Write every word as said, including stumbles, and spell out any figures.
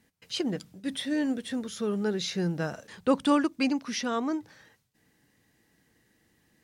Şimdi bütün bütün bu sorunlar ışığında doktorluk benim kuşağımın